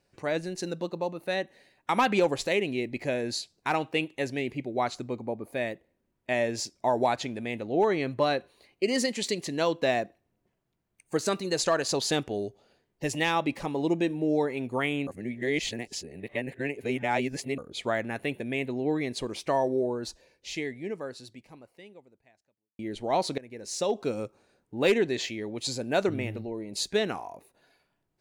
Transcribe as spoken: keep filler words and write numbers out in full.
presence in the Book of Boba Fett. I might be overstating it because I don't think as many people watch the Book of Boba Fett as are watching The Mandalorian, but it is interesting to note that for something that started so simple has now become a little bit more ingrained, right? And I think the Mandalorian sort of Star Wars shared universe has become a thing over the past couple of years. We're also going to get Ahsoka later this year, which is another mm-hmm. Mandalorian spinoff.